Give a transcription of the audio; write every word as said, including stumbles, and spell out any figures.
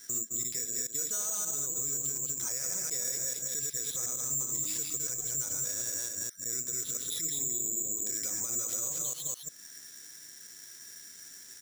이렇게 여자들은 오히려 좀, 좀 다양하게 스트레스하는 방법이 있을 것 같긴 한데, 예를 들어서 친구들이랑 만나서